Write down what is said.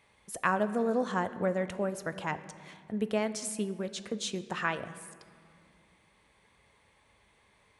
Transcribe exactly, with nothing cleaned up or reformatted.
out of the little hut where their toys were kept and began to see which could shoot the highest.